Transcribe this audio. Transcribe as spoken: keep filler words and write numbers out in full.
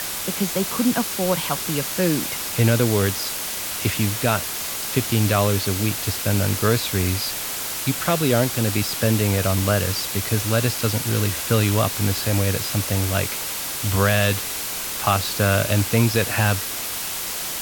because they couldn't afford healthier food. In other words, if you've got fifteen dollars a week to spend on groceries, you probably aren't going to be spending it on lettuce because lettuce doesn't really fill you up in the same way that something like bread, pasta, and things that have